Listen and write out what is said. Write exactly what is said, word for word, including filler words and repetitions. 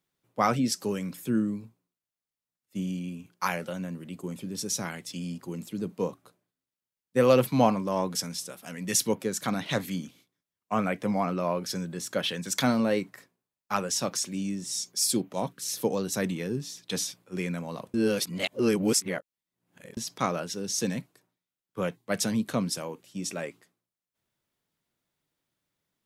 while he's going through the island and really going through the society, going through the book, there are a lot of monologues and stuff. I mean, this book is kind of heavy on like the monologues and the discussions. It's kind of like Aldous Huxley's soapbox for all his ideas, just laying them all out. This Palla's a cynic, but by the time he comes out, he's like